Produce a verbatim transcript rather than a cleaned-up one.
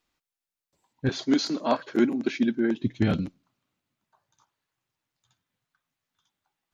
Es müssen acht Höhenunterschiede bewältigt werden.